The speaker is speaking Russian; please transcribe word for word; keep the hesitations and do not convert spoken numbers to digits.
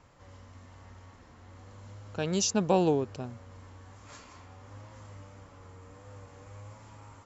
конечно болото